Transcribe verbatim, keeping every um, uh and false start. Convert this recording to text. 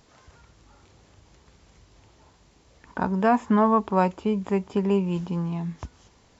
когда снова платить за телевидение